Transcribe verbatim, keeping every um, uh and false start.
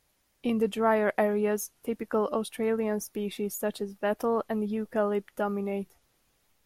In the drier areas, typical Australian species such as wattle and eucalypt dominate.